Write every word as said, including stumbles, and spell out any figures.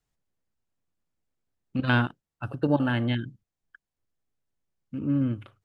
Nah, aku tuh mau nanya. Mm-mm.